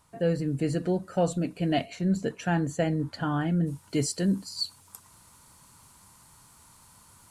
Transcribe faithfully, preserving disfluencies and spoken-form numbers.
those invisible cosmic connections that transcend time and distance.